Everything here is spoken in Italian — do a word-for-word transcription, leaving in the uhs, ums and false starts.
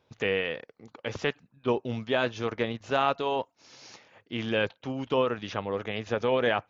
essendo un viaggio organizzato, il tutor, diciamo l'organizzatore, ha